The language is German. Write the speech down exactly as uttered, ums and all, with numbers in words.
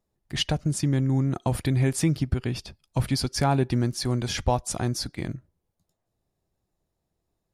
Gestatten Sie mir nun, auf den Helsinki-Bericht, auf die soziale Dimension des Sports einzugehen.